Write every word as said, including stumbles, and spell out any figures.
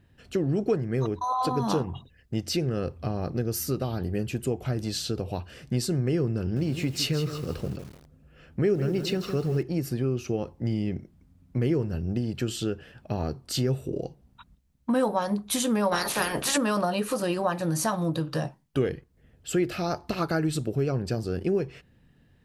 就如果你没有这个证，哦，你进了啊、呃那个四大里面去做会计师的话，你是没有能力去签合同的。没有能力签合同的意思就是说你没有能力就是啊、呃接活。没有完，就是没有完全，就是没有能力负责一个完整的项目，对不对？对，所以他大概率是不会要你这样子的人，因为